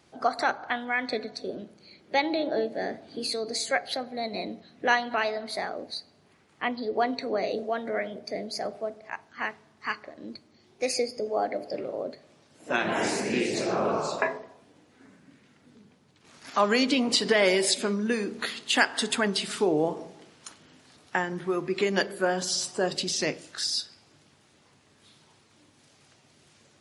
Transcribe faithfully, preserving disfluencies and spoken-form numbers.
got up and ran to the tomb. Bending over, he saw the strips of linen lying by themselves, and he went away, wondering to himself what ha- had happened. This is the word of the Lord. Thanks be to God. Our reading today is from Luke chapter twenty-four, and we'll begin at verse thirty-six.